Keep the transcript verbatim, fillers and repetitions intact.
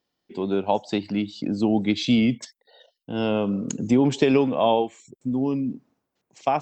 oder hauptsächlich so geschieht. Ähm, die Umstellung auf nun fast